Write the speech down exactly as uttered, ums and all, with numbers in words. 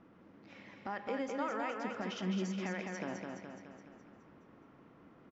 But it is not right to question his character.